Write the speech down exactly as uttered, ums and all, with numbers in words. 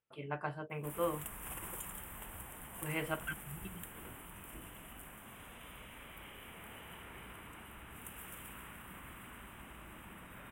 aquí en la casa tengo todo. Pues esa parte.